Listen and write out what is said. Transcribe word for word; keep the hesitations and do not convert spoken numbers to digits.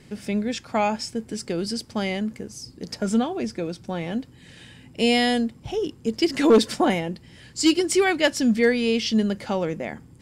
Fingers crossed that this goes as planned, because it doesn't always go as planned. And hey, it did go as planned. So you can see where I've got some variation in the color there.